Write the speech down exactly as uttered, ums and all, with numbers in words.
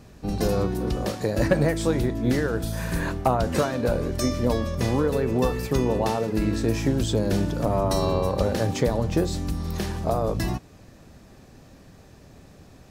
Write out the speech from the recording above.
And, uh, and actually years uh, trying to, you know, really work through a lot of these issues and, uh, and challenges. Uh,